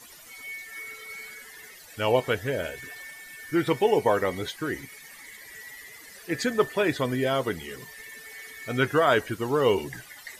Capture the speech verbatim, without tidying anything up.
Now up ahead, there's a boulevard on the street. It's in the place on the avenue, and the drive to the road